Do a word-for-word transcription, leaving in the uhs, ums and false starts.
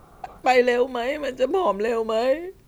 ไปเร็วไหมมันจะผอมเร็วไหม